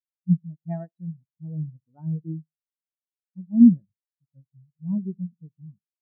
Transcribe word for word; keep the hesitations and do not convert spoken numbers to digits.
Since my character has color and variety, I wonder, why we don't go back.